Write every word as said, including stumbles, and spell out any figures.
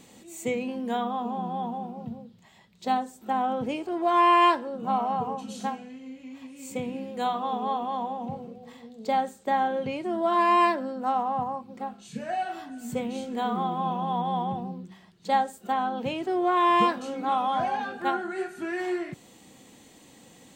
Sing on, just a little while longer. Sing on, just a little while longer. Sing on, just a little while longer.